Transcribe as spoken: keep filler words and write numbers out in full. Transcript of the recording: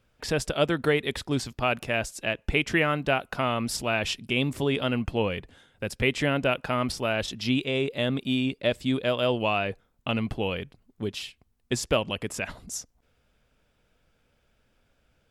Access to other great exclusive podcasts at patreon.com slash gamefully unemployed. That's patreon.com slash G-A-M-E-F-U-L-L-Y unemployed, which is spelled like it sounds.